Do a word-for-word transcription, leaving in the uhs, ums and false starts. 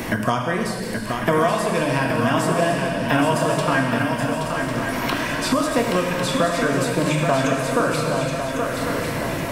and properties. And we're also going to have a mouse event and also a time limit. So let's take a look at the structure of this finished project first.